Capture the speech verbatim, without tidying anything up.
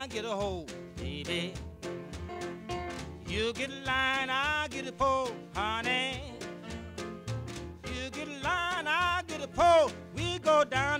Get a hold, baby. You get a line, I'll get a pole, honey. You get a line, I'll get a pole. We go down.